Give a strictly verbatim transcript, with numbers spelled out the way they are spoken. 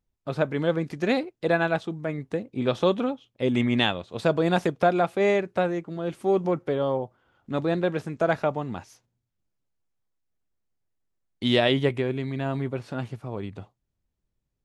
O sea, primero veintitrés eran a la sub veinte y los otros eliminados. O sea, podían aceptar la oferta de como del fútbol, pero no podían representar a Japón más. Y ahí ya quedó eliminado mi personaje favorito.